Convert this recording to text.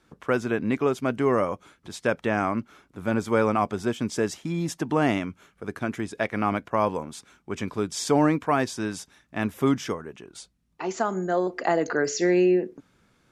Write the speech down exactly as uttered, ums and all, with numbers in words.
President Nicolas Maduro to step down. The Venezuelan opposition says he's to blame for the country's economic problems, which include soaring prices and food shortages. I saw milk at a grocery